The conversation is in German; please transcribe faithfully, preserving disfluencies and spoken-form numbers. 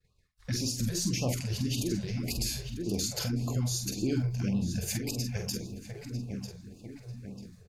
Es ist wissenschaftlich nicht belegt, dass Trennkost irgendeinen Effekt hätte.